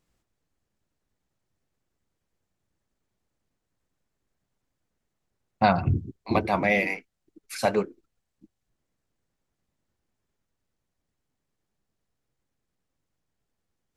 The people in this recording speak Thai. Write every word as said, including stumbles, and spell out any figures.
อ่ามันทำให้สะดุด